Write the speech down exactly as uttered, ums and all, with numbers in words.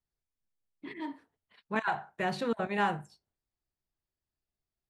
Bueno, te ayudo, mirá.